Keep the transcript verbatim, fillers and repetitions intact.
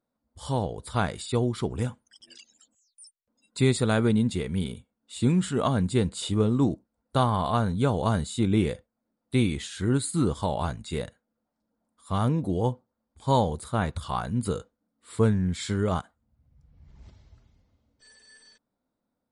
泡菜销售量。接下来为您解密刑事案件奇闻录大案要案系列第十四号案件：韩国泡菜坛子分尸案。